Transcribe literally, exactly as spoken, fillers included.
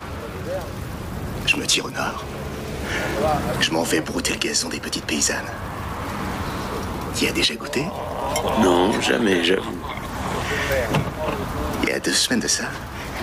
Je me tire au nord. Je m'en vais brouter le gazon des petites paysannes. Tu y as déjà goûté? Non, jamais, j'avoue. Il y a deux semaines de ça,